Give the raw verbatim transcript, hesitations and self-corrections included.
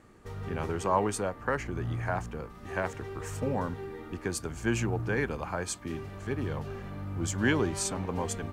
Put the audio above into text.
You know, there's always that pressure that you have to, you have to perform, because the visual data, the high-speed video, was really some of the most